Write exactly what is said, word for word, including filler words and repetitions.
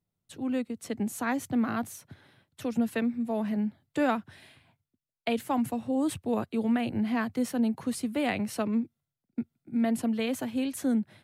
ulykke til den sekstende marts to tusind og femten, hvor han dør, er et form for hovedspor i romanen her. Det er sådan en kursivering, som man som læser hele tiden